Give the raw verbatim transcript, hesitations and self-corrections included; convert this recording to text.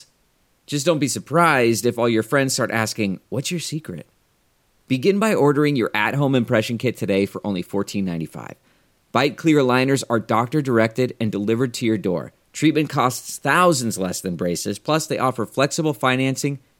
Just don't be surprised if all your friends start asking, what's your secret? Begin by ordering your at-home impression kit today for only fourteen ninety-five. Byte Clear aligners are doctor-directed and delivered to your door. Treatment costs thousands less than braces, plus they offer flexible financing